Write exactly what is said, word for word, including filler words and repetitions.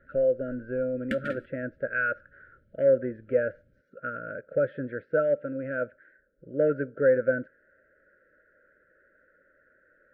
calls on Zoom, and you'll have a chance to ask all of these guests uh, questions yourself, and we have loads of great events